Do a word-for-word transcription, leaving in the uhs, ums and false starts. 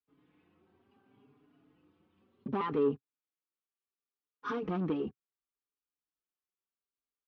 Babby. Hi Bambi.